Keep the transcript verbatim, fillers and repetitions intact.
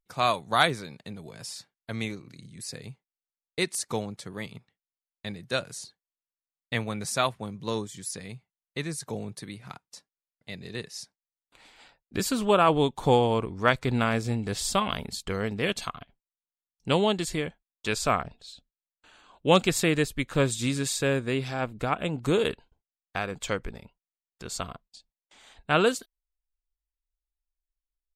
Cloud rising in the west. Immediately you say, it's going to rain. And it does. And when the south wind blows, you say, it is going to be hot. And it is. This is what I would call recognizing the signs during their time. No wonders here, just signs. One can say this because Jesus said they have gotten good at interpreting the signs. Now let's